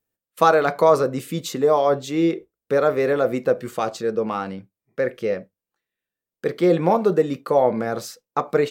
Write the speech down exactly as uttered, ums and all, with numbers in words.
fare la cosa difficile oggi per avere la vita più facile domani. Perché? Perché il mondo dell'e-commerce, a prescindere